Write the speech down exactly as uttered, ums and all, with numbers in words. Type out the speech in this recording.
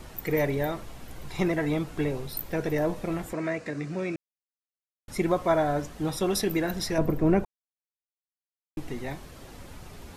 crearía, generaría empleos. Trataría de buscar una forma de que el mismo dinero sirva para no solo servir a la sociedad, porque una cosa, ¿ya?